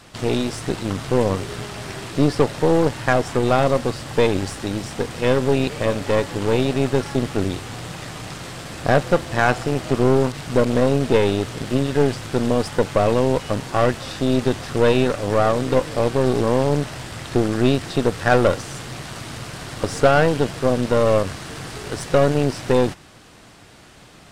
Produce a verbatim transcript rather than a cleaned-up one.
taste important. This hall has a lot of space, is airy and decorated simply. After passing through the main gate, visitors must follow an arched trail around the oval lawn to reach the palace. Aside from the stunning staircase,